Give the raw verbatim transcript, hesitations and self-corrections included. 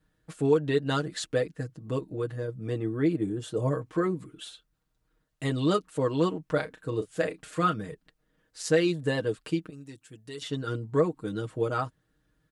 Ford did not expect that the book would have many readers or approvers, and looked for little practical effect from it, save that of keeping the tradition unbroken of what